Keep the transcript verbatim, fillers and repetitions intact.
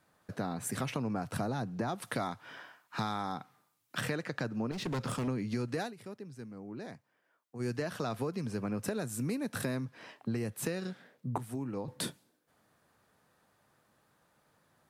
את השיחה שלנו מההתחלה, דווקא החלק הקדמוני שבתוכנו יודע לחיות עם זה מעולה, הוא יודע איך לעבוד עם זה, ואני רוצה להזמין אתכם לייצר גבולות,